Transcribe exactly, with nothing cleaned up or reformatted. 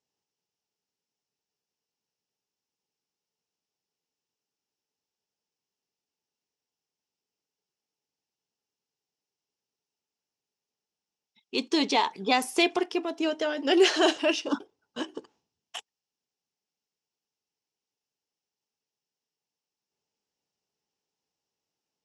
Y tú ya, ya sé por qué motivo te abandonaron.